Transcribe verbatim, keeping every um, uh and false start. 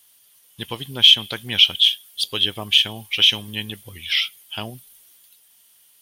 Nie powinnaś się tak mieszać. Spodziewam się, że się mnie nie boisz, hę?